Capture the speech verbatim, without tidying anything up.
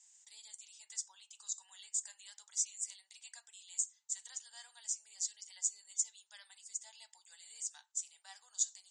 Entre ellas, dirigentes políticos como el ex candidato presidencial Enrique Capriles se trasladaron a las inmediaciones de la sede del SEBIN para manifestarle apoyo a Ledesma. Sin embargo, no se tenía